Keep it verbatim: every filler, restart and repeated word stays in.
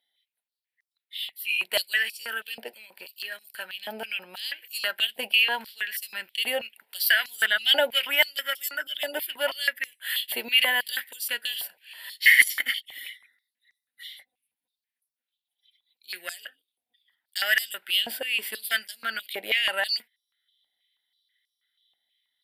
Sí, ¿te acuerdas que de repente como que íbamos caminando normal y la parte que íbamos por el cementerio pasábamos de la mano corriendo, corriendo, corriendo súper rápido, sin mirar atrás por si acaso? Igual, ahora lo pienso y si un fantasma nos quería agarrar,